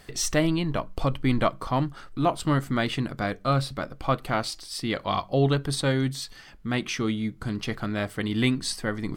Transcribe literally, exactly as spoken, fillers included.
staying in dot podbean dot com. Lots more information about us, about the podcast, see our old episodes. Make sure you can check on there for any links to everything